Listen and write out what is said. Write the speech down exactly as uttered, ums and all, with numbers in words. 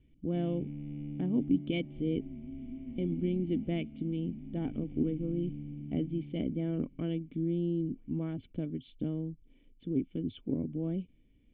Well, I hope he gets it and brings it back to me, thought Uncle Wiggily, as he sat down on a green moss-covered stone to wait for the Squirrel Boy.